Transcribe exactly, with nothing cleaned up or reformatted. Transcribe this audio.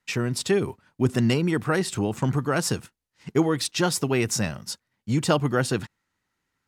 insurance too, with the Name Your Price tool from Progressive. It works just the way it sounds. You tell Progressive